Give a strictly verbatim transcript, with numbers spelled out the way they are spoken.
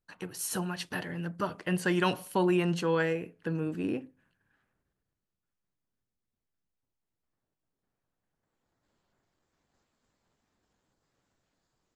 it was so much better in the book. And so you don't fully enjoy the movie.